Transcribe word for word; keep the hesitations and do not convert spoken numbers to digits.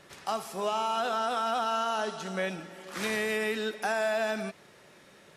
أفواج من الأم